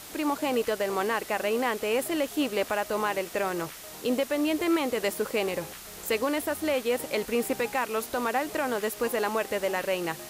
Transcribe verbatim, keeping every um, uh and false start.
primogénito del monarca reinante, es elegible para tomar el trono, independientemente de su género. Según esas leyes, el príncipe Carlos tomará el trono después de la muerte de la reina,